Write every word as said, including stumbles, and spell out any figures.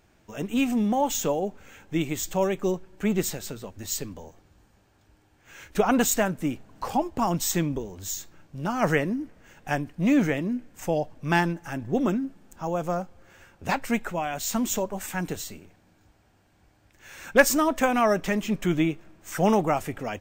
and even more so, the historical predecessors of this symbol. To understand the compound symbols Naren and Nuren for man and woman, however, that requires some sort of fantasy. Let's now turn our attention to the phonographic writing.